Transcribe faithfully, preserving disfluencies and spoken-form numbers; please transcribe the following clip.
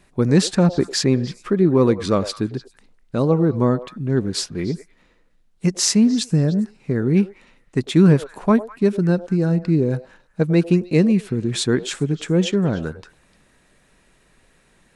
When this topic seemed pretty well exhausted, Ella remarked nervously, "It seems then, Harry, that you have quite given up the idea of making any further search for the treasure island."